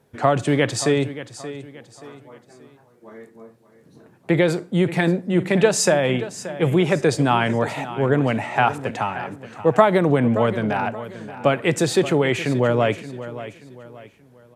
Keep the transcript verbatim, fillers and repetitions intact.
cards do we get to see? Because you can you can just say, if we hit this nine, we're we're going to win half the time. We're probably going to win more than that. But it's a situation where like